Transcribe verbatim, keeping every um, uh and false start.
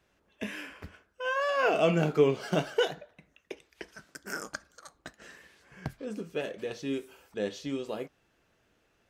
I'm not gonna lie. It's the fact that she that she was like,